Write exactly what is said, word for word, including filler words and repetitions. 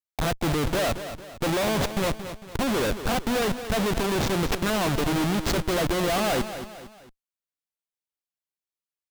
after their death. The laws were permanent. Copyright public ownership is found, but when you meet something like A I,